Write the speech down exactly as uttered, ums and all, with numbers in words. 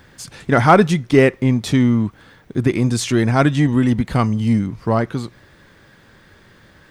You know, how did you get into the industry and how did you really become you, right? Because